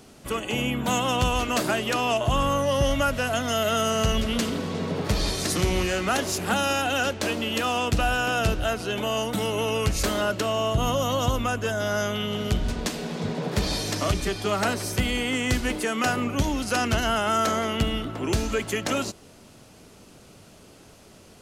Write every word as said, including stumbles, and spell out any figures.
تو ایمان و حیا آمدم سوی مشهد به نیابت از امام و شهدا آمدم آنکه تو هستی به که من روزنم رو به که جز